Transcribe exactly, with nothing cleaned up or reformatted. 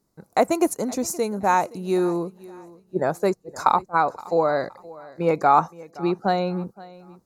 I think it's interesting that you, you know, say the cop out for Mia Goth to be playing